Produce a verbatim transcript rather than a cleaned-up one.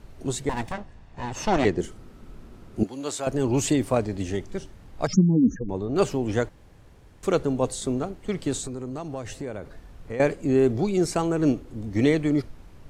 olması gereken Suriye'dir. Bunda zaten Rusya ifade edecektir. Aşamalı aşamalı nasıl olacak? Fırat'ın batısından, Türkiye sınırından başlayarak eğer e, bu insanların güneye dönüş